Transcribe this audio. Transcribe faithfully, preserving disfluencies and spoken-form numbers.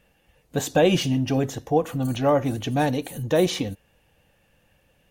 Vespasian enjoyed support from the majority of the Germanic and Dacian.